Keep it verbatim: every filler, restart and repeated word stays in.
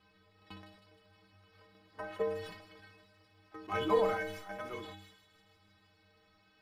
My lord, I, I have no...